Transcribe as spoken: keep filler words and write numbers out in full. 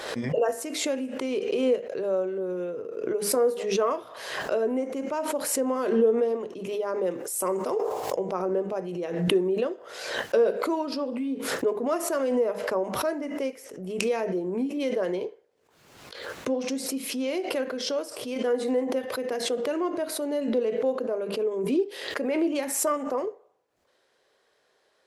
mmh. la sexualité et le, le, le sens du genre euh, n'étaient pas forcément le même il y a même cent ans, on ne parle même pas d'il y a deux mille ans, euh, qu'aujourd'hui. Donc moi, ça m'énerve quand on prend des textes d'il y a des milliers d'années pour justifier quelque chose qui est dans une interprétation tellement personnelle de l'époque dans laquelle on vit, que même il y a cent ans,